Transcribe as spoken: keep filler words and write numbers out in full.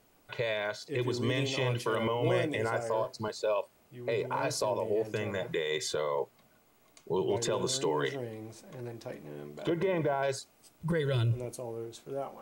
cast, it was mentioned for a moment, and I thought to myself, hey, I saw the whole thing that day, so we'll, we'll tell the story. Rings and then tighten them back. Good game, guys. Great run. And that's all there is for that one.